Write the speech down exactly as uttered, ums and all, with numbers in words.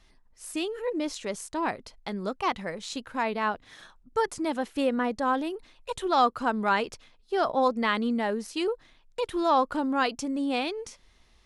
Seeing her mistress start and look at her, she cried out, "But never fear, my darling. It will all come right. Your old Nanny knows you. It will all come right in the end."